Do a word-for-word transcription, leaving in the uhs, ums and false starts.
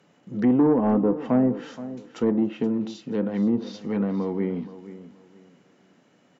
Below are the five traditions that I miss when I'm away.